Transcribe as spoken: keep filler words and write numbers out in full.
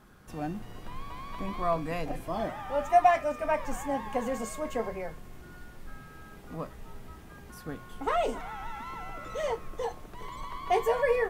This one. I think we're all good. Fire. Well, let's go back. Let's go back to Smith because there's a switch over here. What? Switch. Hi. It's over here.